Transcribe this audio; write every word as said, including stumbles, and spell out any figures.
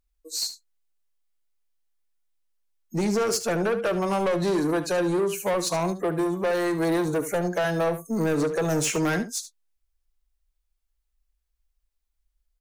These are standard terminologies which are used for sound produced by various different kind of musical instruments.